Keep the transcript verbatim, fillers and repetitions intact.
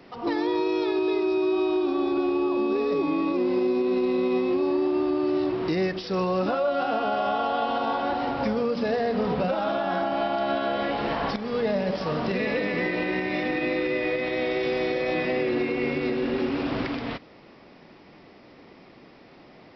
It's so hard to say goodbye to yesterday.